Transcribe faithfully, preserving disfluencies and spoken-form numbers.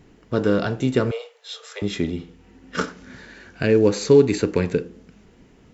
but the aunty tell me finish already I was so disappointed